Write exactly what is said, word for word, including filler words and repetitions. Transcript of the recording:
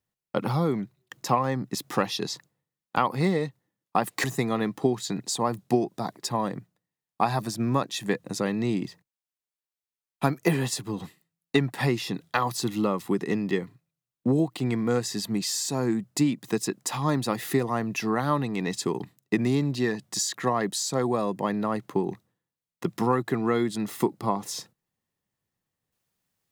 At home, time is precious. Out here, I've everything unimportant, so I've bought back time. I have as much of it as I need. I'm irritable, impatient, out of love with India. Walking immerses me so deep that at times I feel I'm drowning in it all, in the India described so well by Naipaul, the broken roads and footpaths,